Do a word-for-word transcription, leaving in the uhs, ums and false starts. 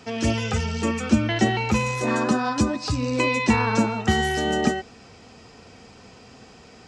早知道